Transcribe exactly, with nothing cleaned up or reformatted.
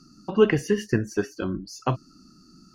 Public assistance systems